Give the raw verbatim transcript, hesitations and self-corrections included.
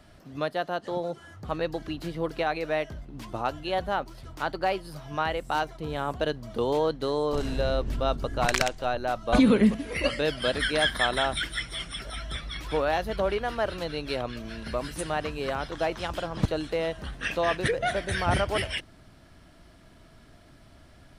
मचा था तो हमें वो पीछे छोड़ के आगे बैठ भाग गया था। हाँ तो गाइज हमारे पास थे यहाँ पर दो दो लब काला काला बम। अबे भर गया काला, तो ऐसे थोड़ी ना मरने देंगे, हम बम से मारेंगे। यहाँ तो गाइज यहाँ पर हम चलते हैं। तो अभी पे, पे, पे मार रहा कौन?